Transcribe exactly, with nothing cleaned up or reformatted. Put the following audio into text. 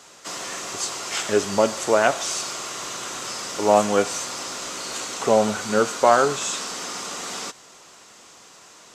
It has mud flaps along with chrome Nerf bars.